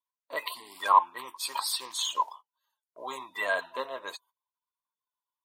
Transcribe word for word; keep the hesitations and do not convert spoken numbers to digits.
Akken i d-Ṛebbi ittixsi n ssuq, win d-iɛeddan ad as